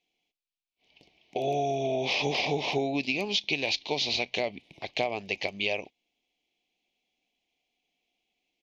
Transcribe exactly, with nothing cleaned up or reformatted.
Oh, oh, oh, oh, digamos que las cosas acá acaban de cambiar